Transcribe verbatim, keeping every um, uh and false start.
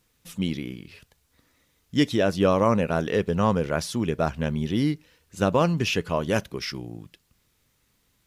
میریخت. یکی از یاران قلعه به نام رسول بهنمیری زبان به شکایت گشود.